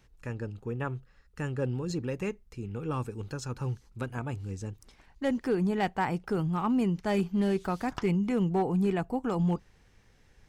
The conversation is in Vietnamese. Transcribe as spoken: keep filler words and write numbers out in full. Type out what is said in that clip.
Càng gần cuối năm, càng gần mỗi dịp lễ Tết thì nỗi lo về ùn tắc giao thông vẫn ám ảnh người dân. Đơn cử như là tại cửa ngõ miền Tây, nơi có các tuyến đường bộ như là quốc lộ một